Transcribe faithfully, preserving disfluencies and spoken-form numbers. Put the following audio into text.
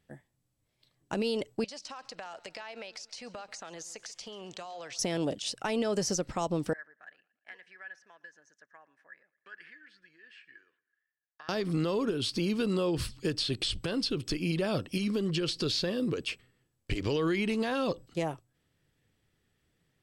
I mean, we just talked about the guy makes two bucks on his sixteen dollar sandwich. I know this is a problem for everybody. And if you run a small business, it's a problem for you. But here's the issue. I've noticed, even though it's expensive to eat out, even just a sandwich, people are eating out. Yeah.